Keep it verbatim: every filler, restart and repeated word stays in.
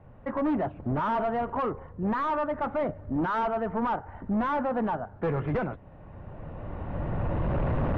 de comidas, nada de alcohol, nada de café, nada de fumar, nada de nada. Pero si yo no...